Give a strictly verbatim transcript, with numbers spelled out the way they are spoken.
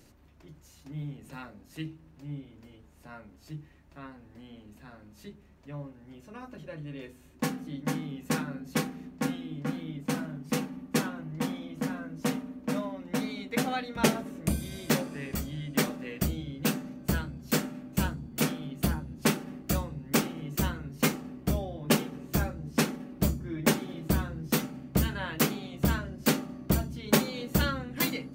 いちにさんしににさんしさんにさんしよんにその後左手です。いちにさんしににさんしさんにさんしよんにで変わります。右両手右両手ににさんしさんにさんしよんにさんしごにさんしろくにさんしななにさんしはちにさんはいで